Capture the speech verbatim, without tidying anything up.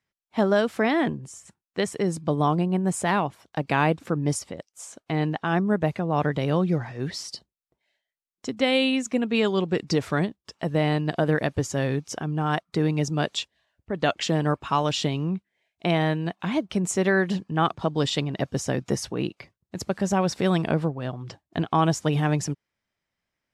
Hello, friends. This is Belonging in the South, a guide for misfits, and I'm Rebecca Lauderdale, your host. Today's going to be a little bit different than other episodes. I'm not doing as much production or polishing, and I had considered not publishing an episode this week. It's because I was feeling overwhelmed and honestly having some